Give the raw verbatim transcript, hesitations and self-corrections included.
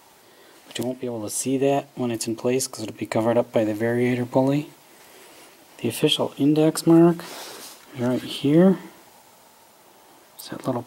But you won't be able to see that when it's in place because it'll be covered up by the variator pulley. The official index mark is right here. It's that little